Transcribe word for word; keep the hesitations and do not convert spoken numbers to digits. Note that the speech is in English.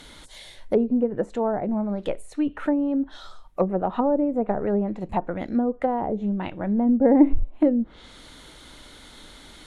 that you can get at the store. I normally get sweet cream. Over the holidays, I got really into the peppermint mocha, as you might remember. And